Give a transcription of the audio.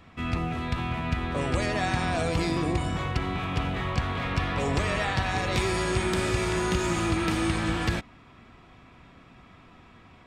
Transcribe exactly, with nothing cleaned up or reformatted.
Without you, without you.